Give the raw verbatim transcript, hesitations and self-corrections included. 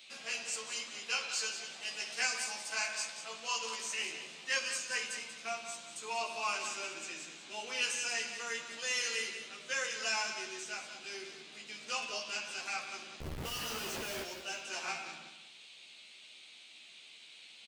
Pence a week reduction in the council tax, and what do we see? Devastating cuts to our fire services. Well, we are saying very clearly and very loudly this afternoon, we do not want that to happen. None of us don't want that to happen.